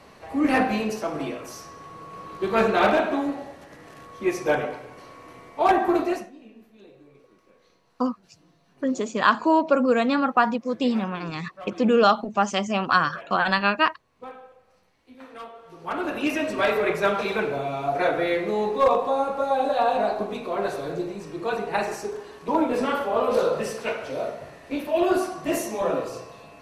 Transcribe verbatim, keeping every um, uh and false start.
could have been somebody else, because in the other two, he has done it. Or it could have just been he didn't feel like doing it. Oh, Pancasila. Aku perguruannya Merpati Putih namanya. Itu dulu aku pas S M A. Kalau anak kakak? But even now, one of the reasons why, for example, even Ravenu Gopala could be called a Swaranjiti is because it has, a, though it does not follow the, this structure, it follows this more or less.